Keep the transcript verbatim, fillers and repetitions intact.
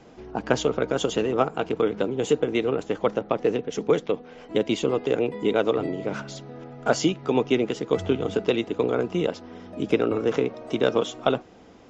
¿Acaso el fracaso se deba a que por el camino se perdieron las tres cuartas partes del presupuesto y a ti solo te han llegado las migajas? Así como quieren que se construya un satélite con garantías y que no nos deje tirados a la